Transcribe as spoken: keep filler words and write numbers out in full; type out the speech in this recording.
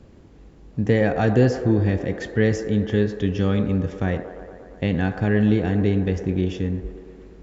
there are others who have expressed interest to join in the fight and are currently under investigation